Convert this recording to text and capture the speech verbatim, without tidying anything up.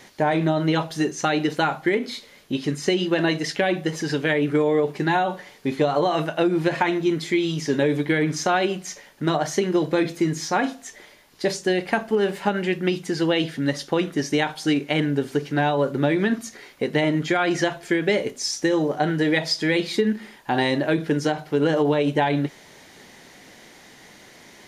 Down on the opposite side of that bridge, you can see when I described this as a very rural canal, we've got a lot of overhanging trees and overgrown sides, not a single boat in sight. Just a couple of hundred metres away from this point is the absolute end of the canal at the moment. It then dries up for a bit, it's still under restoration, and then opens up a little way down.